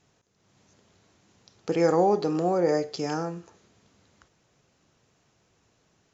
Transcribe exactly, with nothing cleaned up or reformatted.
природа море океан